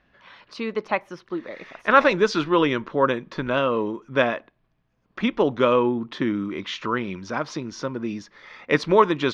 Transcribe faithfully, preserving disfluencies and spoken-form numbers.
to the Texas Blueberry Festival. And I think this is really important to know that people go to extremes. I've seen some of these. It's more than just